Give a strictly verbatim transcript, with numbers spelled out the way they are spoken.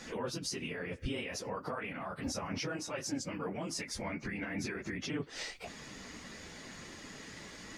or a subsidiary of P A S or Guardian Arkansas. Insurance license number one six one three nine zero three two.